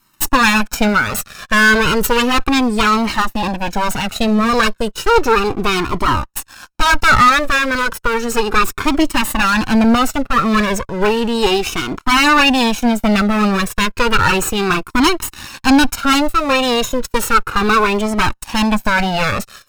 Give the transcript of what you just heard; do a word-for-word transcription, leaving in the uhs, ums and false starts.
prior tumors. Um, and so they happen in young, healthy individuals, actually more likely children than adults. But there are environmental exposures that you guys could be tested on, and the most important one is radiation. Prior radiation is the number one risk factor that I see in my clinics, and the time from radiation to the sarcoma ranges about ten to thirty years.